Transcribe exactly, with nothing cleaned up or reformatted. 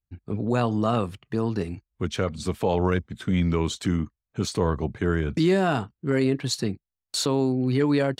a well-loved building. Which happens to fall right between those two historical periods. Yeah, very interesting. So here we are